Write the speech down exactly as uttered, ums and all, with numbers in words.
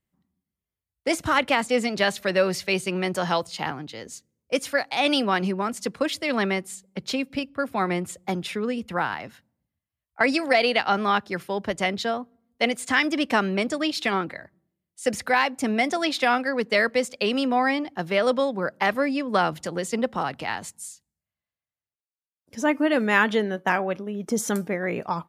This podcast isn't just for those facing mental health challenges. It's for anyone who wants to push their limits, achieve peak performance, and truly thrive. Are you ready to unlock your full potential? Then it's time to become mentally stronger. Subscribe to Mentally Stronger with therapist Amy Morin, available wherever you love to listen to podcasts. Because I could imagine that that would lead to some very awkward